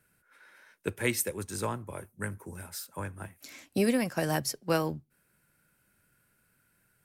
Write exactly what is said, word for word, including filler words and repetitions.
the piece that was designed by Rem Koolhaas, O M A. You were doing collabs well